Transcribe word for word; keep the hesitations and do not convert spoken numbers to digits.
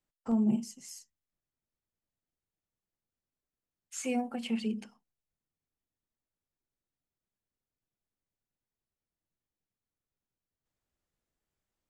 con meses. Sí, un cachorrito.